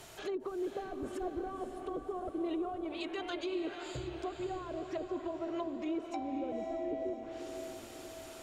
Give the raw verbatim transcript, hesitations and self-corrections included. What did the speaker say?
Цей комітет забрав сто сорок мільйонів, і ти тоді їх попіаришся, що повернув двісті мільйонів.